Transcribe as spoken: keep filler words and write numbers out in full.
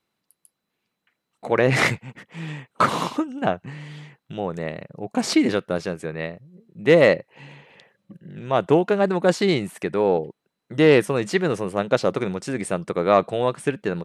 これ、こんなん、もうね、おかしいでしょって話なんですよね。で、まあ、どう考えてもおかしいんすけど、で、その一部のその参加者、特に望月さんとかが困惑するっていうのも